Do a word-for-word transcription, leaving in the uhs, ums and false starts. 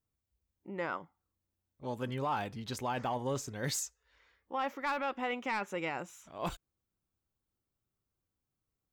No. Well, then you lied. You just lied to all the listeners. Well, I forgot about petting cats, I guess. Oh.